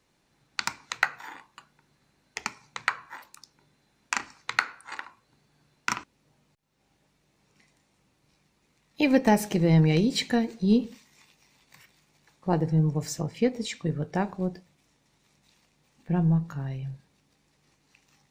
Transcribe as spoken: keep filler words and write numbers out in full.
И вытаскиваем яичко и вкладываем его в салфеточку и вот так вот промокаем.